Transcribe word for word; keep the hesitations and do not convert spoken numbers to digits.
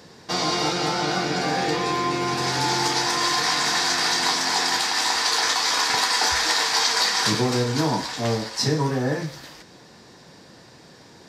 이번에는요, 어, 제 노래